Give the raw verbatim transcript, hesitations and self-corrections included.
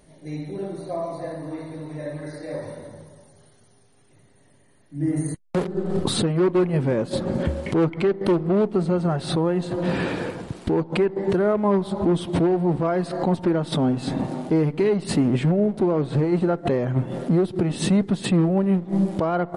Leitura do Salmo zero oito no Guilherme Marcel. O Senhor do Universo, porque tumultas as nações, porque tramam os, os povos várias conspirações. Erguei-se junto aos reis da terra, e os princípios se unem para